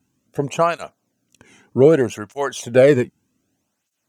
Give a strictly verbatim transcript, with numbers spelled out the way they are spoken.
from China. Reuters reports today that